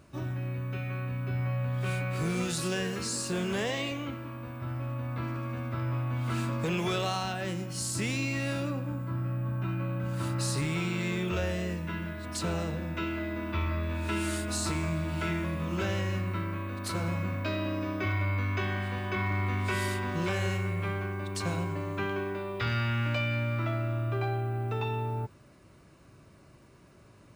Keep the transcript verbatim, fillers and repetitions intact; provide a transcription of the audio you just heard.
Who's listening? And will I see you? See you later. See you later. Later.